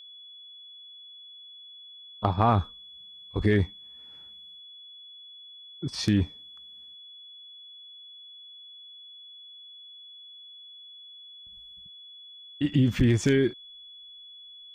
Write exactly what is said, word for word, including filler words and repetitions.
Ajá, ok, sí, y, y fíjese,